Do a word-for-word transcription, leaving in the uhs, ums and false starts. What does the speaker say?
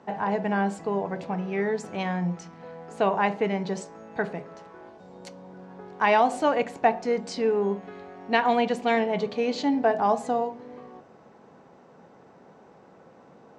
I have been out of school over twenty years, and so I fit in just perfect. I also expected to not only just learn an education, but also